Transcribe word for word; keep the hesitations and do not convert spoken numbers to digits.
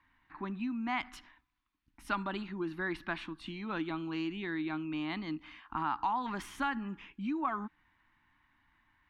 When you met somebody who was very special to you, a young lady or a young man, and uh, all of a sudden you are